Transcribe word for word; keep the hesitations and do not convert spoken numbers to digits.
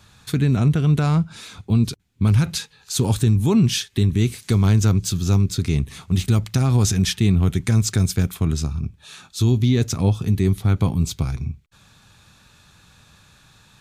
für den anderen da und man hat so auch den Wunsch, den Weg gemeinsam zusammenzugehen. Und ich glaube, daraus entstehen heute ganz, ganz wertvolle Sachen. So wie jetzt auch in dem Fall bei uns beiden.